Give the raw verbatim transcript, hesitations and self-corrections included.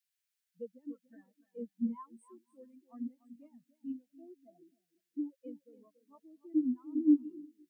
The Democrat is now supporting our next guest, Tina Forte, who is the Republican nominee